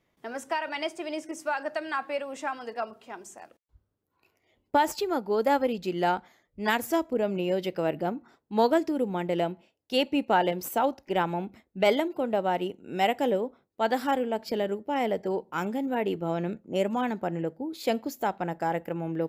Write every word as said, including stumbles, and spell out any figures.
నమస్కారం NSTV news కి స్వాగతం. నా పేరు ఉషా. ముందుగా ముఖ్యాంశాలు. పశ్చిమ గోదావరి జిల్లా నర్సాపురం నియోజకవర్గం మొగల్తూరు మండలం కేపీపాలెం సౌత్ గ్రామం బెల్లంకొండవారి మెరకలో పదహారు లక్షల రూపాయలతో అంగన్వాడీ భవనం నిర్మాణ పనులకు శంకుస్థాపన కార్యక్రమంలో